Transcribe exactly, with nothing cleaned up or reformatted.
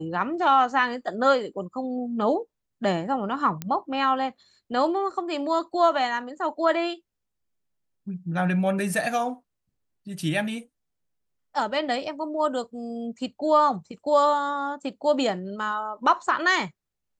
gắm cho sang đến tận nơi thì còn không nấu, để xong rồi nó hỏng mốc meo lên. Nấu không thì mua cua về làm miếng xào cua đi. Làm được món đấy dễ không? Thì chỉ em đi. Ở bên đấy em có mua được thịt cua không? Thịt cua thịt cua biển mà bóc sẵn này.